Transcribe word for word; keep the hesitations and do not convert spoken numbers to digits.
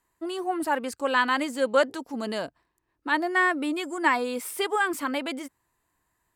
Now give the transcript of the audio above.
नोंनि ह'म सार्भिसखौ लानानै जोबोद दुखु मोनो, मानोना बेनि गुनआ एसेबो आं सान्नाय बायदि।